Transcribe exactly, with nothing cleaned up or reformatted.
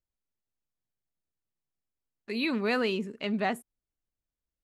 So you really invest.